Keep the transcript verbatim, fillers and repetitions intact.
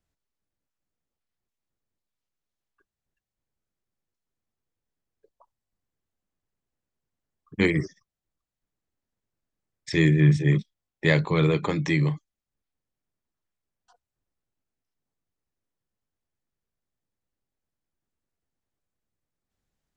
Sí, sí, sí, sí, de acuerdo contigo.